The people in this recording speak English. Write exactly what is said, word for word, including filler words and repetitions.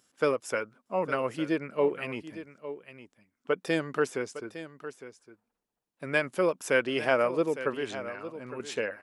Philip said, "Oh, Philip no, he said, didn't owe oh, no, anything. He didn't owe anything." But Tim persisted. But Tim persisted. And then Philip said he then had Philip a little provision now and would share.